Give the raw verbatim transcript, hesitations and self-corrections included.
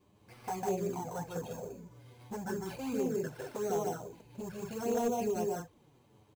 I gave you opportunity. Number two is the flow. You feel like you are